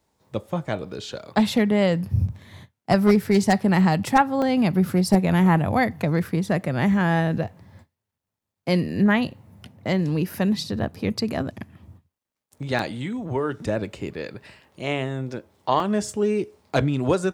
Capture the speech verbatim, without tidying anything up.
the fuck out of this show. I sure did. Every free second I had traveling, every free second I had at work, every free second I had in night, and we finished it up here together. Yeah, you were dedicated. And honestly, I mean, was it